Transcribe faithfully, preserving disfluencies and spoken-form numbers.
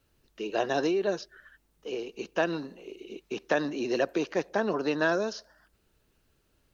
de ganaderas eh, están, eh, están y de la pesca están ordenadas